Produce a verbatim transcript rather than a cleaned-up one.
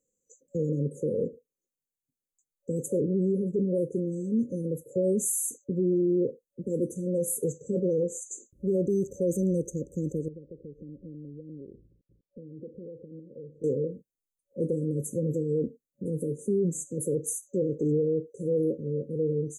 and crew. That's what we have been working on, and of course, we, by the time this is published, we'll be closing the top contractors application in one week, and get to work on that issue. Again, that's one of our, one of our huge efforts throughout the year. Kelly, our editor